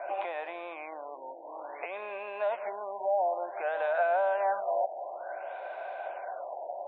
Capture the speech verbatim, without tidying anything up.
كريم إن في ذلك لآية